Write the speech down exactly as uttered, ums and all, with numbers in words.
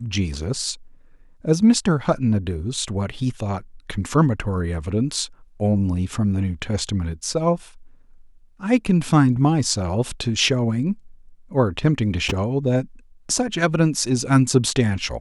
Jesus, as Mister Hutton adduced what he thought confirmatory evidence only from the New Testament itself, I confined myself to showing, or attempting to show, that such evidence is unsubstantial,